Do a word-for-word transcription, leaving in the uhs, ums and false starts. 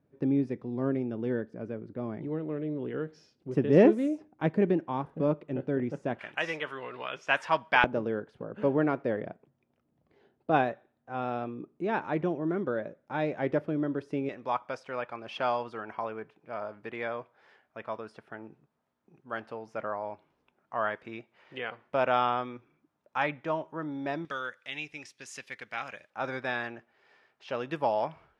the music, learning the lyrics as I was going. You weren't learning the lyrics with to this, this movie? I could have been off book in thirty seconds. I think everyone was. That's how bad the lyrics were, but we're not there yet. But um, yeah, I don't remember it. I, I definitely remember seeing it in Blockbuster, like on the shelves, or in Hollywood uh, Video, like all those different rentals that are all R I P. Yeah. But um, I don't remember anything specific about it other than Shelley Duvall,